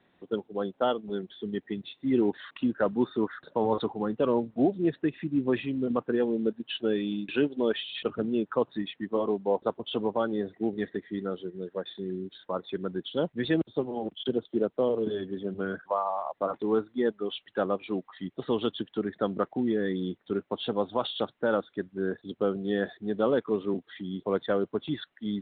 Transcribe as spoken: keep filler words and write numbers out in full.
potem humanitarnym, w sumie pięć tirów, kilka busów z pomocą humanitarną. Głównie w tej chwili wozimy materiały medyczne i żywność, trochę mniej kocy i śpiworu, bo zapotrzebowanie jest głównie w tej chwili na żywność właśnie i wsparcie medyczne. Wieziemy z sobą trzy respiratory, wieziemy dwa aparaty U S G do szpitala w Żółkwi. To są rzeczy, których tam brakuje i których potrzeba, zwłaszcza teraz, kiedy zupełnie niedaleko Żółkwi poleciały pociski